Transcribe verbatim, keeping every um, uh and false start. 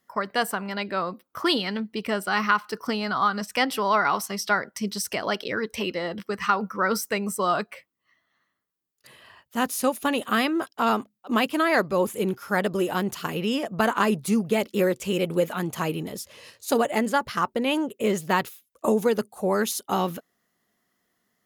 record this, I'm going to go clean because I have to clean on a schedule or else I start to just get like irritated with how gross things look. That's so funny. I'm, um, Mike and I are both incredibly untidy, but I do get irritated with untidiness. So what ends up happening is that f- over the course of